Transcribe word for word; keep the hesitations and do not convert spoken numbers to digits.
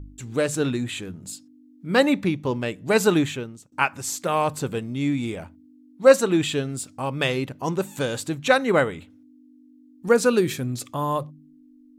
Resolutions. Many people make resolutions at the start of a new year. Resolutions are made on the first of January. Resolutions are